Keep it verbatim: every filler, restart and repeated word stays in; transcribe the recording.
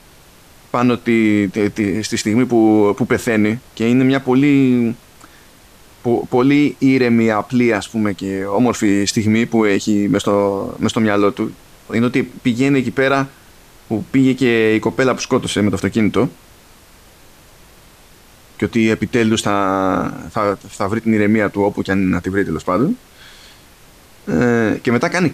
πάνω τη, τη, τη, στη στιγμή που, που πεθαίνει, και είναι μια πολύ, πο, πολύ ήρεμη, απλή, ας πούμε, και όμορφη στιγμή που έχει μες στο, μες στο μυαλό του. Είναι ότι πηγαίνει εκεί πέρα που πήγε και η κοπέλα που σκότωσε με το αυτοκίνητο, και ότι επιτέλους θα, θα, θα βρει την ηρεμία του, όπου και αν να τη βρει, τέλος πάντων. Ε, και μετά κάνει